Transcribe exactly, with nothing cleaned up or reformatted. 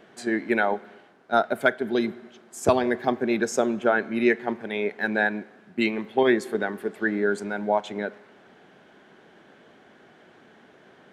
to, you know, uh, effectively selling the company to some giant media company and then being employees for them for three years and then watching it